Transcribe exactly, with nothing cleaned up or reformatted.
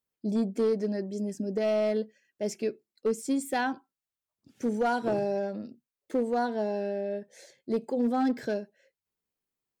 l'idée de notre business model, parce que aussi ça, pouvoir euh, pouvoir euh, les convaincre